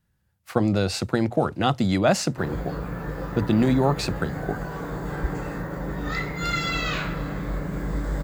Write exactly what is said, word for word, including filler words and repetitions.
from the Supreme Court, not the U S Supreme Court, but the New York Supreme Court.